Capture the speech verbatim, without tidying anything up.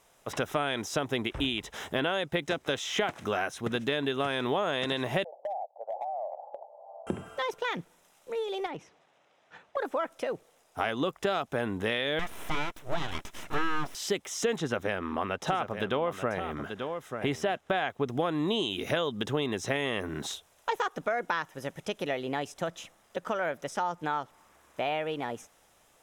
to find something to eat, and I picked up the shot glass with the dandelion wine and headed back to the house. Nice plan. Really nice. Would have worked too. I looked up, and there, six inches of him on the top of the door frame. He sat back with one knee held between his hands. I thought the bird bath was a particularly nice touch. The colour of the salt and all. Very nice.